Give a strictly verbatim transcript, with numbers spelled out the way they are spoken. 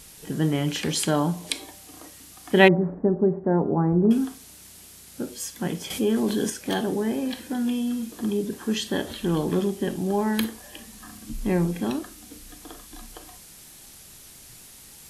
of an inch or so, that I just simply start winding. Oops, my tail just got away from me. I need to push that through a little bit more. There we go.